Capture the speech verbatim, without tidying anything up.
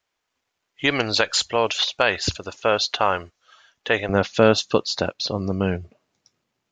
Humans explored space for the first time, taking their first footsteps on the Moon.